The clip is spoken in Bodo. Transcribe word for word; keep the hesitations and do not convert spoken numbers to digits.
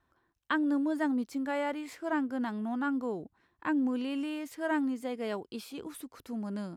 आंनो मोजां मिथिंगायारि सोरां गोनां न' नांगौ, आं मोलेले सोरांनि जायगायाव एसे उसुखुथु मोनो।